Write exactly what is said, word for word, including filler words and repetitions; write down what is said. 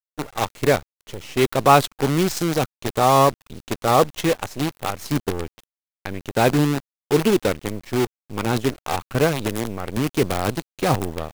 الآخرہ چھےٚ شیخ عباس قمی سٕنٛز اکھ کِتاب یہِ کِتاب چھِ اصلی فارسی پٲٹھۍ اَمہِ کِتابہِ ہُنٛد اُردو ترجمہٕ چھُ منازل آخرہ یعنی مرنے کے بعد کیا ہوگا